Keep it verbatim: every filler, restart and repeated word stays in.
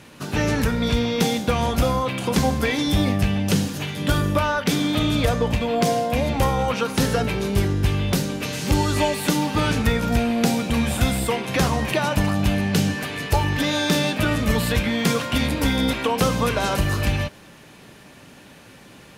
L'ennemi dans notre beau pays, de Paris à Bordeaux, on mange à ses amis. Vous en souvenez-vous, douze cent quarante-quatre, au pied de Montségur qui mit en œuvre l'âtre.